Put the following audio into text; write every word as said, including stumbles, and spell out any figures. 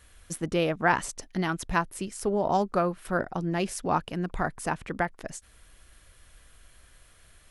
It's the day of rest, announced Patsy, so we'll all go for a nice walk in the parks after breakfast.